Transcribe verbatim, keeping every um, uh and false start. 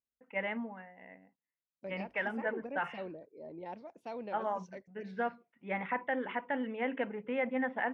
كلام و يعني بجد الكلام ده حاساها مش مجرد صح. ساونا، يعني عارفة ساونا بس آه، مش أكتر. بالضبط، يعني حتى ال حتى المياه الكبريتية دي أنا سألت